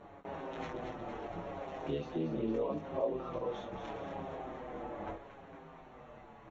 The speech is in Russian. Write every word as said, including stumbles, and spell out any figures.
Песня «Миллион алых роз».